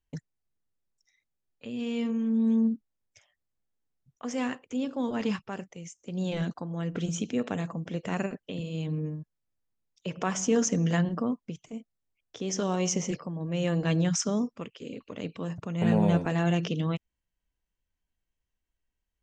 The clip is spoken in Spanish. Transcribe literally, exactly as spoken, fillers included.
Em, o sea, tenía como varias partes. Tenía como al principio para completar em, espacios en blanco, ¿viste? Que eso a veces es como medio engañoso porque por ahí podés poner alguna Como, palabra que no es.